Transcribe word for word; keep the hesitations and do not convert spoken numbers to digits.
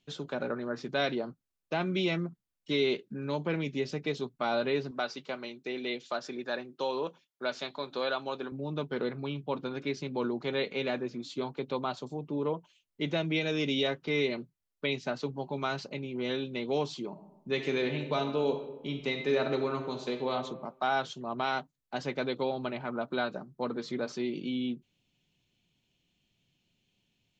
su carrera universitaria. También que no permitiese que sus padres básicamente le facilitaran todo, lo hacían con todo el amor del mundo, pero es muy importante que se involucre en la decisión que toma a su futuro. Y también le diría que pensase un poco más en nivel negocio, de que de vez en cuando intente darle buenos consejos a su papá, a su mamá, acerca de cómo manejar la plata, por decirlo así. Y